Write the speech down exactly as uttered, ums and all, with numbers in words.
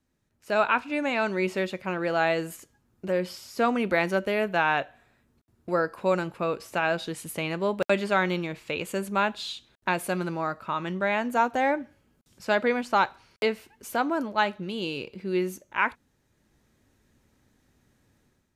So after doing my own research, I kind of realized there's so many brands out there that were quote unquote stylishly sustainable, but just aren't in your face as much as some of the more common brands out there. So I pretty much thought, if someone like me who is act